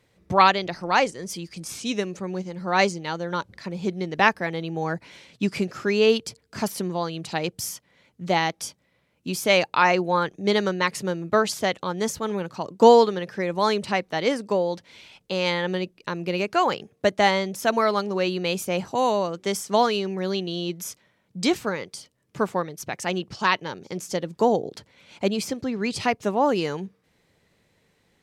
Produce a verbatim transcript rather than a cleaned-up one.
brought into Horizon, so you can see them from within Horizon now. They're not kind of hidden in the background anymore. You can create custom volume types that you say, I want minimum, maximum, burst set on this one. I'm going to call it gold. I'm going to create a volume type that is gold, and I'm going to I'm going to get going. But then somewhere along the way, you may say, oh, this volume really needs different performance specs. I need platinum instead of gold. And you simply retype the volume